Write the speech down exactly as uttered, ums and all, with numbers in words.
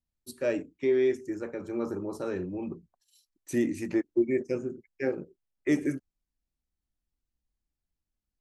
busca y qué bestia, esa canción más hermosa del mundo. Sí, si te tienes chance de escucharla. Es, es